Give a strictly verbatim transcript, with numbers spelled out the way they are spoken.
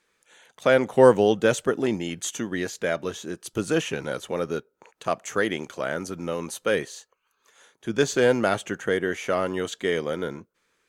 Clan Corval desperately needs to re-establish its position as one of the top trading clans in known space. To this end, Master Trader Sean Yosgalen and